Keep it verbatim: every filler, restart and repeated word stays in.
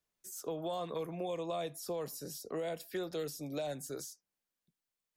of one or more light sources, red filters and lenses.